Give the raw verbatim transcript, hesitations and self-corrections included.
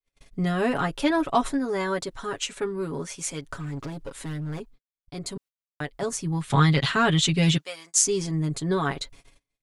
"No, I cannot often allow a departure from rules," he said kindly but firmly, "and tomorrow night Elsie will find it harder to go to bed in season than tonight."